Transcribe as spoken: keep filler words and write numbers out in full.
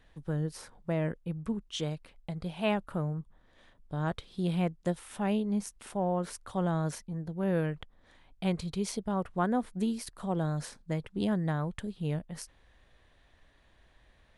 Nobles wear a bootjack and a hair comb, but he had the finest false collars in the world, and it is about one of these collars that we are now to hear a